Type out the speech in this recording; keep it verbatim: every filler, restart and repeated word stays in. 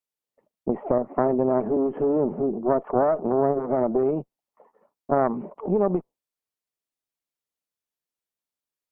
We start finding out who's who and who, what's what and where we're going to be. Um, you know,